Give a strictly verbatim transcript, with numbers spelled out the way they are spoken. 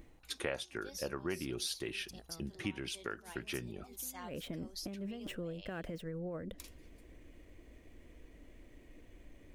Caster at a radio station in Petersburg, Virginia. And eventually got his reward.